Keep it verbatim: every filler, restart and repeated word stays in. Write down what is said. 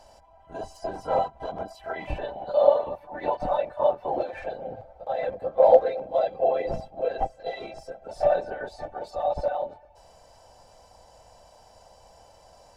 This is a demonstration of real-time convolution. I am convolving my voice with a synthesizer SuperSaw sound.